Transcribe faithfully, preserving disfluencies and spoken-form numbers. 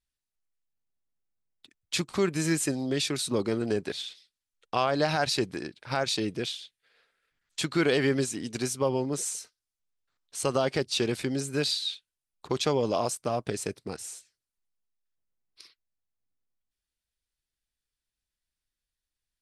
Çukur dizisinin meşhur sloganı nedir? Aile her şeydir, her şeydir. Çukur evimiz İdris babamız. Sadakat şerefimizdir. Koçovalı asla pes etmez.